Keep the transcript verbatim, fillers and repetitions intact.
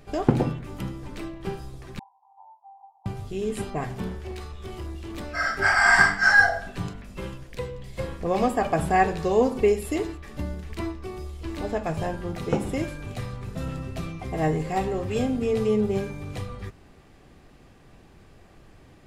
Aquí está. Lo vamos a pasar dos veces. Vamos a pasar dos veces para dejarlo bien, bien, bien, bien.